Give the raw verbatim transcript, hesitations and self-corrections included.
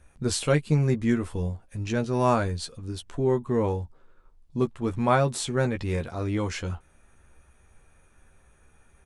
The strikingly beautiful and gentle eyes of this poor girl looked with mild serenity at Alyosha.